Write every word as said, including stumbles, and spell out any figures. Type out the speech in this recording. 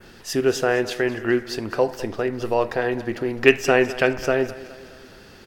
pseudoscience, fringe groups, and cults, and claims of all kinds between good science, junk science,